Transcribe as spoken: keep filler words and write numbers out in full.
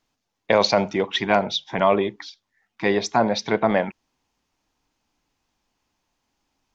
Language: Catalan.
Els antioxidants fenòlics, que hi estan estretament